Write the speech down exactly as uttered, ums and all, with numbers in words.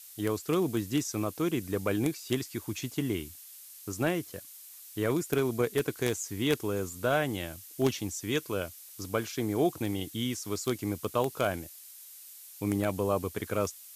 Я устроил бы здесь санаторий для больных сельских учителей. Знаете, я выстроил бы этакое светлое здание, очень светлое, с большими окнами и с высокими потолками. У меня была бы прекрасная